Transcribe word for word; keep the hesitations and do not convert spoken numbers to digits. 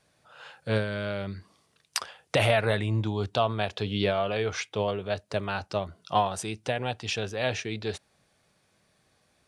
ö, teherrel indultam, mert hogy ugye a Lajostól vettem át a, az éttermet, és az első időszak